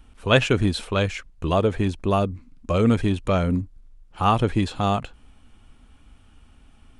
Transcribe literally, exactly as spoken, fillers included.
flesh of his flesh, blood of his blood, bone of his bone, heart of his heart.